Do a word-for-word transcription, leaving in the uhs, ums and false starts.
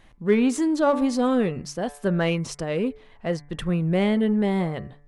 reasons of his own, that's the mainstay, as between man and man.